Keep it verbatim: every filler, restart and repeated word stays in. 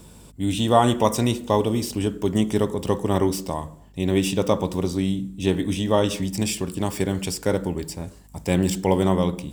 Využívání placených cloudových služeb podniky rok od roku narůstá. Nejnovější data potvrzují, že využívá již víc než čtvrtina firem v České republice a téměř polovina velkých.